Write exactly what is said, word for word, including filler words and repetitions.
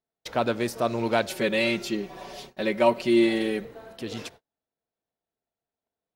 cada vez está num lugar diferente. É legal que, que a gente